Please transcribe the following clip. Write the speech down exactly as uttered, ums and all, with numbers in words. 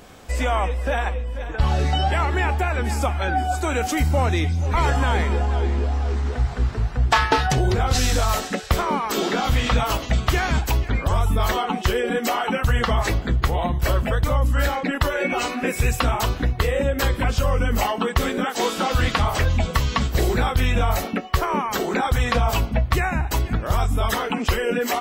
Yo, yo, me I tell him something. Studio three forty, hard nine. Pura vida, ah, pura vida, yeah. Rasta man chilling by the river. One perfect love for all me brother and me sister. Yeah, make I show them how we do it in Costa Rica. Pura vida, ah, pura vida, yeah. Rasta man chilling by